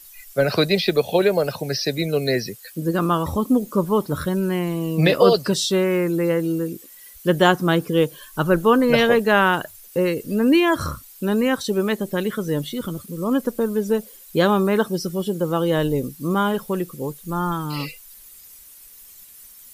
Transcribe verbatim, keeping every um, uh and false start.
ואנחנו יודעים שבכל יום אנחנו מסבים לו נזק. זה גם מערכות מורכבות, לכן מאוד, מאוד קשה ל- לדעת מה יקרה. אבל בוא נהיה נכון. רגע, נניח, נניח שבאמת התהליך הזה ימשיך, אנחנו לא נטפל בזה, ים המלח בסופו של דבר ייעלם. מה יכול לקרות? מה...